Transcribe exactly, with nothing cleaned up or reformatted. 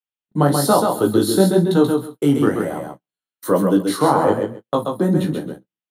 myself a descendant of Abraham, from the tribe of Benjamin.